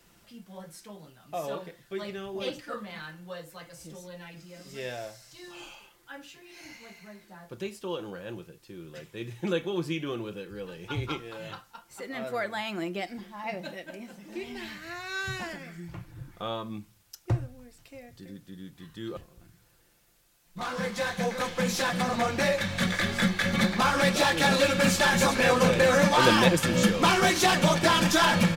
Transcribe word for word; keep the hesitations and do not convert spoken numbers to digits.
people had stolen them. Oh, so, okay. But like, you know, like, Anchorman was like a stolen his, idea. Yeah. Like, dude, I'm sure you didn't like write that. But they stole it and ran with it too. Like they did, like what was he doing with it really? Yeah. Sitting in Fort Langley, getting high with it. Basically. Getting high. Um. You're the worst character. Do do do do do. Monterey Jack woke up in shack on a Monday. Monterey Jack had a little bit of snacks on mail, little beer and wine. The medicine show. Monterey Jack walked down the track.